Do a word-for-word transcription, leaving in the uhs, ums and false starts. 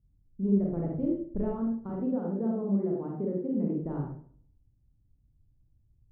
இந்த படத்தில் பிரான் அதிக அனுதாபமுள்ள பாத்திரத்தில் நடித்தார்.